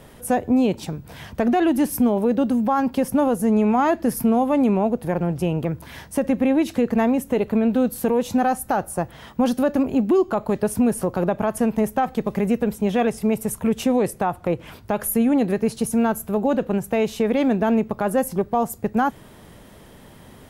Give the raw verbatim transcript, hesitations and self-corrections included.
нечем. Тогда люди снова идут в банки, снова занимают и снова не могут вернуть деньги. С этой привычкой экономисты рекомендуют срочно расстаться. Может, в этом и был какой-то смысл, когда процентные ставки по кредитам снижались вместе с ключевой ставкой. Так, с июня две тысячи семнадцатого года по настоящее время данный показатель упал с пятнадцати